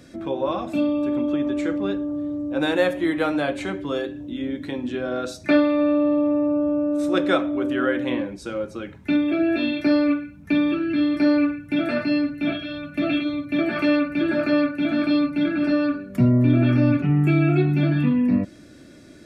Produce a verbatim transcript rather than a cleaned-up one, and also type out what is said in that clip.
pull off to complete the triplet. And then after you're done that triplet, you can just flick up with your right hand. So it's like...